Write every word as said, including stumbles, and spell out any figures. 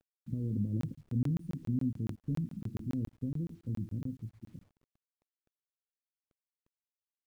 Power Ballad comienza con una introducción de teclado suave o guitarra acústica.